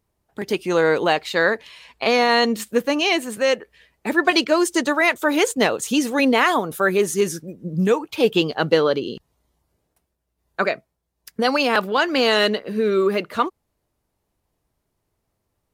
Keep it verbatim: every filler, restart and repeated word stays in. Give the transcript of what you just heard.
particular lecture. And the thing is, is that everybody goes to Durant for his notes. He's renowned for his, his note-taking ability. Okay. Then we have one man who had come